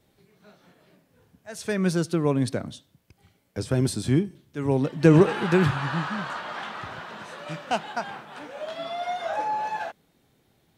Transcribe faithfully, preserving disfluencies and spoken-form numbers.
As famous as the Rolling Stones. As famous as who? The roll. The. Ro the